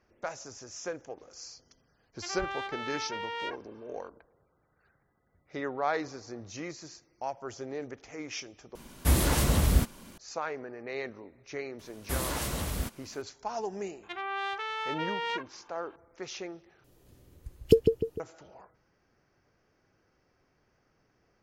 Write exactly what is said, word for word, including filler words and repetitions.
confesses his sinfulness, his sinful condition before the Lord. He arises and Jesus offers an invitation to the Simon and Andrew, James and John. He says, follow me, and you can start fishing for